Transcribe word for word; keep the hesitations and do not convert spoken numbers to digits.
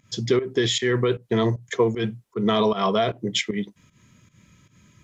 to do it this year, but, you know, COVID would not allow that, which we